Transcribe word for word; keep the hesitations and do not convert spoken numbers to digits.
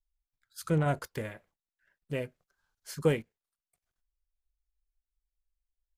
少なくて、で、すごい